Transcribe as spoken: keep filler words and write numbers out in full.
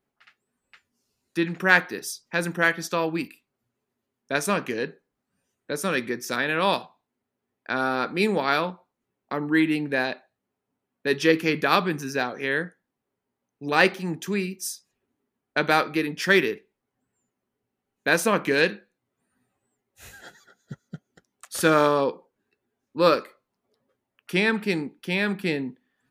Didn't practice. Hasn't practiced all week. That's not good. That's not a good sign at all. Uh, meanwhile, I'm reading that that J K. Dobbins is out here liking tweets about getting traded. That's not good. So, look, Cam can Cam can